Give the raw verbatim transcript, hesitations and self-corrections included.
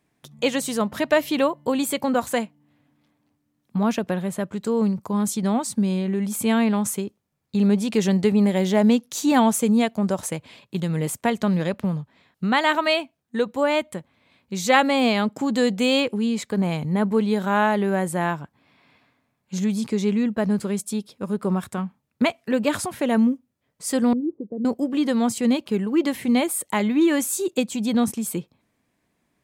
et je suis en prépa philo au lycée Condorcet. Moi, j'appellerais ça plutôt une coïncidence, mais le lycéen est lancé. Il me dit que je ne devinerai jamais qui a enseigné à Condorcet et ne me laisse pas le temps de lui répondre. Mallarmé, le poète. Jamais un coup de dé, oui, je connais, n'abolira le hasard. Je lui dis que j'ai lu le panneau touristique, rue Caumartin. Mais le garçon fait la moue. Selon lui, ce panneau oublie de mentionner que Louis de Funès a lui aussi étudié dans ce lycée.